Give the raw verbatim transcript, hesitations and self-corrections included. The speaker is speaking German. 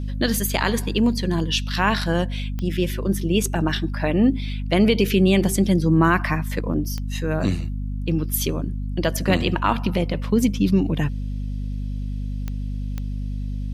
Das ist ja alles eine emotionale Sprache, die wir für uns lesbar machen können, wenn wir definieren, was sind denn so Marker für uns, für mhm. Emotionen. Und dazu gehört mhm. eben auch die Welt der positiven oder